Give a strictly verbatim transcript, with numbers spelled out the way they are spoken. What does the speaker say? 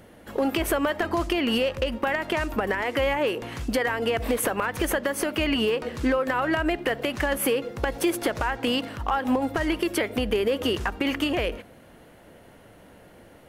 उनके समर्थकों के लिए एक बड़ा कैंप बनाया गया है। जरांगे अपने समाज के सदस्यों के लिए लोनावला में प्रत्येक घर से पच्चीस चपाती और मूंगफली की चटनी देने की अपील की है।